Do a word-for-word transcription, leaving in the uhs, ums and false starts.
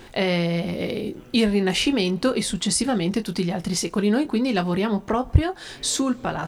eh, il Rinascimento e successivamente tutti gli altri secoli. Noi quindi lavoriamo proprio sul palato